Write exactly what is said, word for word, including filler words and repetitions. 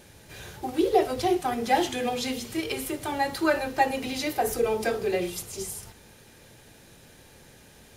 Oui, l'avocat est un gage de longévité et c'est un atout à ne pas négliger face aux lenteurs de la justice.